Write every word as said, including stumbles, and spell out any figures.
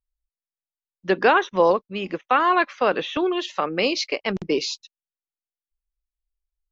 De gaswolk wie gefaarlik foar de sûners fan minske en bist.